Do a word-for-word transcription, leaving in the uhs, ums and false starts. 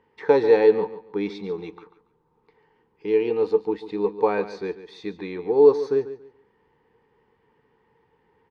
«Хозяину», — пояснил Ник. Ирина запустила пальцы в седые волосы